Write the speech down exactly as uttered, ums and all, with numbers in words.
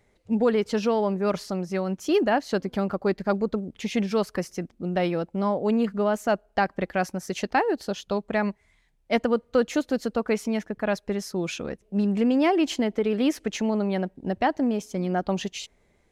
более тяжелым версом Xeon T, да, все-таки он какой-то как будто чуть-чуть жесткости дает, но у них голоса так прекрасно сочетаются, что прям это вот то чувствуется только если несколько раз переслушивать. И для меня лично это релиз, почему он у меня на, на пятом месте, а не на том же